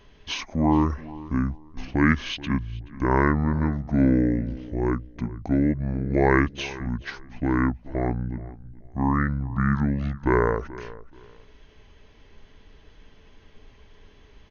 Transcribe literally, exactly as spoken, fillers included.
square they placed a diamond of gold, like the golden lights which play upon the green beetle's back.